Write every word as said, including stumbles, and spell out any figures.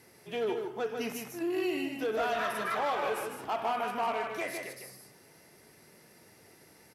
Do with this the Linus and Paulus upon his modern kiskus.